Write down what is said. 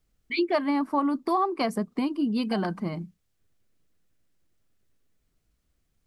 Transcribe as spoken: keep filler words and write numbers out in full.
नहीं कर रहे हैं फॉलो तो हम कह सकते हैं कि ये गलत है।